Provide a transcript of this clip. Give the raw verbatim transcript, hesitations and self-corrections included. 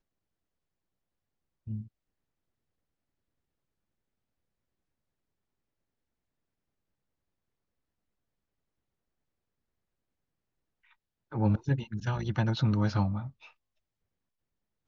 嗯我们这边你知道一般都送多少吗？